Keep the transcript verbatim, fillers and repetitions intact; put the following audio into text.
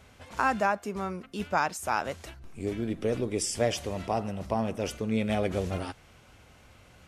a dati vam i par saveta. Jo, ljudi, predlog je sve što vam padne na pamet, a što nije nelegalna radnja.